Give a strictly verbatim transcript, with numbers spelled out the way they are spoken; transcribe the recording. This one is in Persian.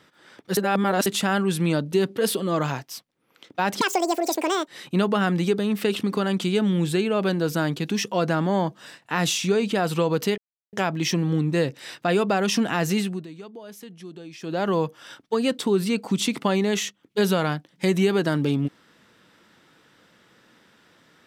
مثل در مدرسه چند روز میاد دپرس و ناراحت. بعد که افسردگی فروکش میکنه، اینا با هم دیگه به این فکر میکنن که یه موزه‌ای را بندازن که توش آدما اشیایی که از رابطه قبلیشون مونده و یا براشون عزیز بوده یا باعث جدایی شده رو با یه توضیح کوچیک پایینش بذارن، هدیه بدن به این موزه.